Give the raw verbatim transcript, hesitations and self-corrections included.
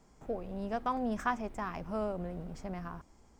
โหอย่างนี้ก็ต้องมีค่าใช้จ่ายเพิ่มอะไรอย่างนี้ใช่ไหมคะ